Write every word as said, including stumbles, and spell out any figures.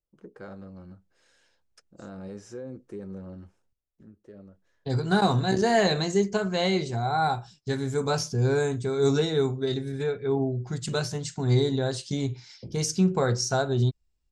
Complicado, mano. Ah, mas eu entendo, mano. Entendo. É, não, mas é, mas ele tá velho já, já viveu bastante. Eu, eu leio, eu- ele viveu, eu curti bastante com ele. Eu acho que, que é isso que importa, sabe?